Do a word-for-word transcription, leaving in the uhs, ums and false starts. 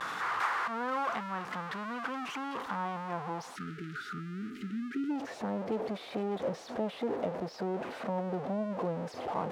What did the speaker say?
Hello and welcome to Immigrantly. I am your host Sandeep Soon, and I'm really excited to share a special episode from the Homegoings podcast.